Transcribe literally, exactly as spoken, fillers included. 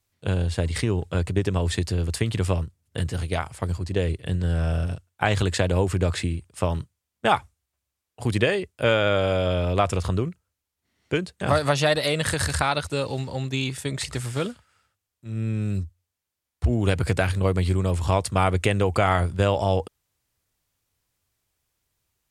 uh, zei die Giel, uh, ik heb dit in mijn hoofd zitten, wat vind je ervan? En toen dacht ik, ja, fucking goed idee. En uh, eigenlijk zei de hoofdredactie van, ja, goed idee, uh, laten we dat gaan doen. Punt. Ja. Was jij de enige gegadigde om, om die functie te vervullen? Mm, poeh, daar heb ik het eigenlijk nooit met Jeroen over gehad. Maar we kenden elkaar wel al